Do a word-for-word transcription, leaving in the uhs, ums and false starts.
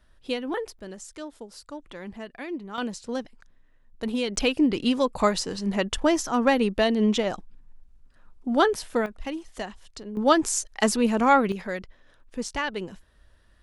He had once been a skillful sculptor and had earned an honest living, but he had taken to evil courses and had twice already been in jail. Once for a petty theft, and once, as we had already heard, for stabbing a